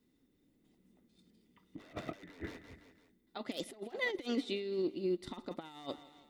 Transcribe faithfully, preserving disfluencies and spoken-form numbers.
Okay, so one of the things you you talk about